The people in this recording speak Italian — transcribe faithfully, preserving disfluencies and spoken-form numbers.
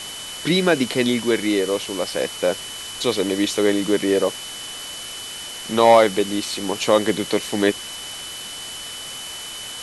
prima di Kenny il Guerriero sulla sette. Non so se hai mai visto Kenny il Guerriero. No, è bellissimo, c'ho anche tutto il fumetto.